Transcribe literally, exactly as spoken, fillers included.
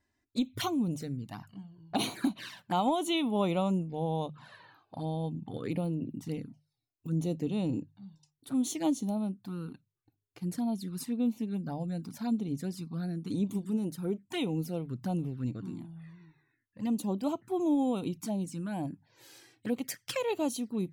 입학 문제입니다. 음. 나머지 뭐 이런 뭐, 어, 뭐 이런 이제 문제들은 좀 시간 지나면 또 괜찮아지고 슬금슬금 나오면 또 사람들이 잊어지고 하는데 이 부분은 절대 용서를 못하는 부분이거든요. 음. 왜냐면 저도 학부모 입장이지만 이렇게 특혜를 가지고